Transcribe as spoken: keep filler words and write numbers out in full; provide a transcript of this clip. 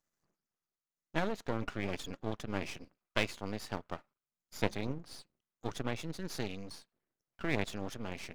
Now let's go and create an automation based on this helper. Settings, Automations and Scenes, create an automation.